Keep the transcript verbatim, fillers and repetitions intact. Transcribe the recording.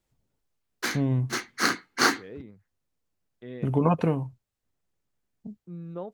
Mm, Ok. Eh, ¿Algún otro? no